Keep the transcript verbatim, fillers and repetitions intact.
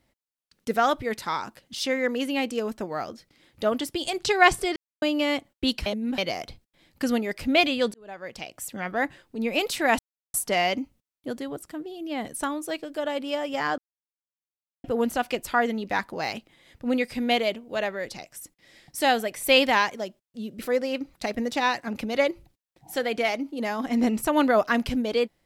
Develop your talk. Share your amazing idea with the world. Don't just be interested in doing it. Be committed. Because when you're committed, you'll do whatever it takes. Remember, when you're interested, you'll do what's convenient. It sounds like a good idea, yeah. But when stuff gets hard, then you back away. But when you're committed, whatever it takes. So I was like, say that, like, you before you leave, type in the chat, I'm committed. So they did, you know, and then someone wrote, I'm committed